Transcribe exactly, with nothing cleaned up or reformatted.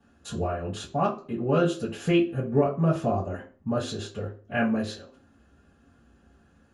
This wild spot it was that fate had brought my father, my sister, and myself.